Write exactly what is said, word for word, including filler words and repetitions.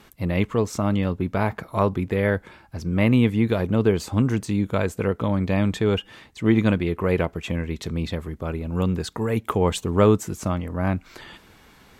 In April, Sonia will be back. I'll be there. As many of you guys, I know there's hundreds of you guys that are going down to it. It's really going to be a great opportunity to meet everybody and run this great course, the roads that Sonia ran.